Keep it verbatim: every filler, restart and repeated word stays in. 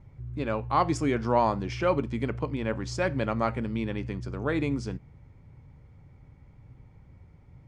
you know, obviously a draw on this show, but if you're going to put me in every segment, I'm not going to mean anything to the ratings. And